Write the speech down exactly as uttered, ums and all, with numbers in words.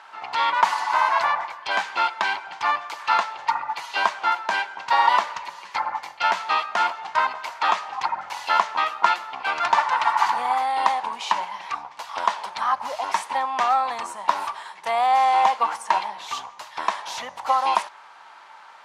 Neboj się, to nagły ekstremalny zew. Tego chcesz, szybko roz...